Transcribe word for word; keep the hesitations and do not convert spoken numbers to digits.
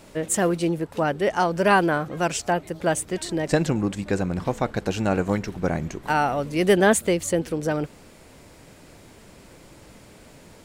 Cały dzień wykłady, a od rana warsztaty plastyczne. Centrum Ludwika Zamenhofa, Katarzyna Lewończuk-Barańczuk. A od jedenastej w Centrum Zamenhofa.